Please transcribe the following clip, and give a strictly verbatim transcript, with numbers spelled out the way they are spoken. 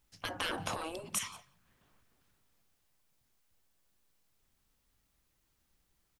At that point,